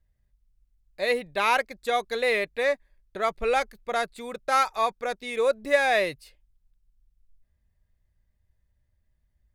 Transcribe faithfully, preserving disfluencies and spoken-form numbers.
एहि dark chocolate ट्रफलक प्रचुरता अप्रतिरोध्य अछि।